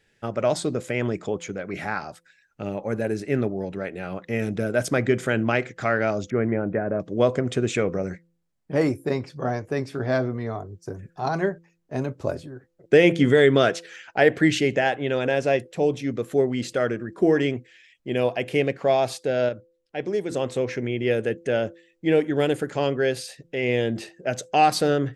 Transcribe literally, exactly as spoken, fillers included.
uh, but also the family culture that we have, uh, or that is in the world right now. And uh, that's my good friend, Mike Cargyle, has joined me on Dad Up. Welcome to the show, brother. Hey, thanks, Brian. Thanks for having me on. It's an honor and a pleasure. Thank you very much. I appreciate that. You know, and as I told you before we started recording, you know, I came across, uh, I believe it was on social media that, uh, you know, you're running for Congress, and that's awesome.